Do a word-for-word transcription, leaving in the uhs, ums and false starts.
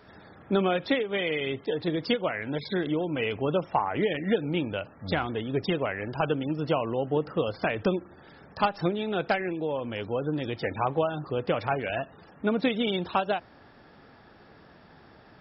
那么这位这这个接管人呢，是由美国的法院任命的这样的一个接管人，他的名字叫罗伯特·赛登，他曾经呢担任过美国的那个检察官和调查员。那么最近他在